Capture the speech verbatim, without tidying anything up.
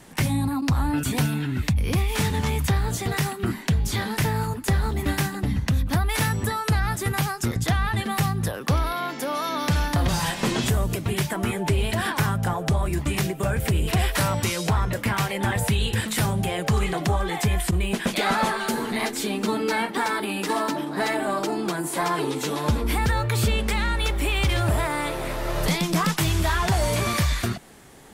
그냥 멀지 이 이름이 터지는 차가운 땀이 난 밤이라도 낮이 낮이 자리만 돌고 돌아 부족해 비타민 D 아까워 유딘리 벌피 하필 완벽한 에너지 청개구리 너 원래 집순이 내 친구 날 파리고 외로움만 쌓이죠 해놓고 시간이 필요해